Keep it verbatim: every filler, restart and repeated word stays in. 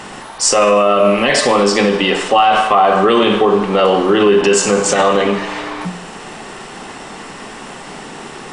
So uh, next one is going to be a flat five, really important to metal, really dissonant sounding.